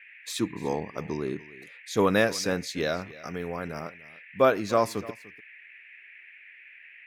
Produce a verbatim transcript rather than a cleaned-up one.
Super Bowl, I believe. So in that sense, yeah, I mean, why not? But he's also th